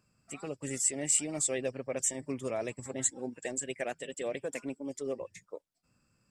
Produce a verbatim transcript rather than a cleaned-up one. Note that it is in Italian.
L'articolo acquisizione sia una solida preparazione culturale che fornisca competenze di carattere teorico e tecnico-metodologico.